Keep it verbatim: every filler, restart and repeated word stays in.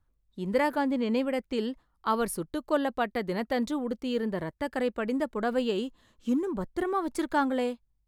இந்திரா காந்தி நினைவிடத்தில் அவர் சுட்டுக் கொல்லப்பட்ட தினத்தன்று உடுத்தியிருந்த ரத்தக்கறை படிந்த புடவையை இன்னும் பத்திரமா வச்சிருக்காங்களே...